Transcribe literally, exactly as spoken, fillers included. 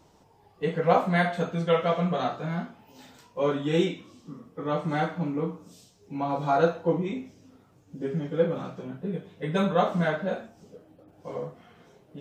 एक rough map Chhattisgarh का अपन बनाते हैं और यही रफ मैप हम लोग महाभारत को भी देखने के लिए बनाते हैं। ठीक है, एकदम रफ मैप है और